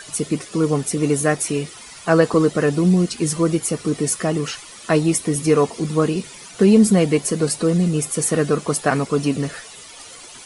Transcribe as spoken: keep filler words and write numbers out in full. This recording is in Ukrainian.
під впливом цивілізації, але коли передумують і згодяться пити з калюж, а їсти з дірок у дворі, то їм знайдеться достойне місце серед оркостаноподібних.